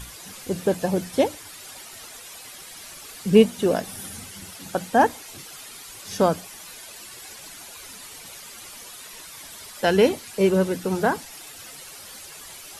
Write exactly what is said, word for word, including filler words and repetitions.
উত্তরটা হচ্ছে ভির্চুয়াস অর্থাৎ সৎ। তাহলে এইভাবে তোমরা